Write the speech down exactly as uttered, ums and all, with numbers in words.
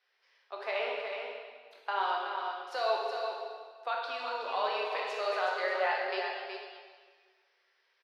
Okay? Um, so, so fuck you, all you fixos out there that make